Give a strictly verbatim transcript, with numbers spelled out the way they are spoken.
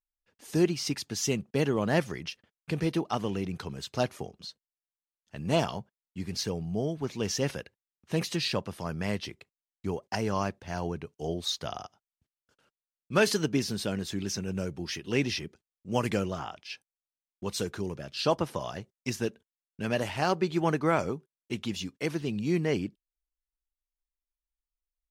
thirty-six percent better on average compared to other leading commerce platforms. And now you can sell more with less effort thanks to Shopify Magic, your A I-powered all-star. Most of the business owners who listen to No Bullshit Leadership want to go large. What's so cool about Shopify is that no matter how big you want to grow, it gives you everything you need